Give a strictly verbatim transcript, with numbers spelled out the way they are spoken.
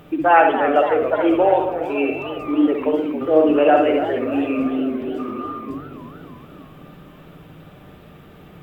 i pali per la festa dei morti, mille condizioni veramente di